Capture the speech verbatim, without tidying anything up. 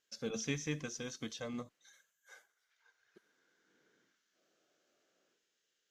Pero sí, sí, te estoy escuchando.